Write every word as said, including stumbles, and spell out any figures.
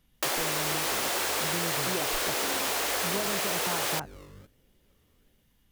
Yes. What was it about that